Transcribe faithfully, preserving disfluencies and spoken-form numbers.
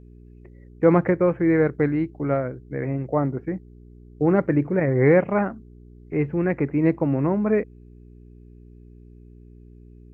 Yo más que todo soy de ver películas de vez en cuando, ¿sí? Una película de guerra es una que tiene como nombre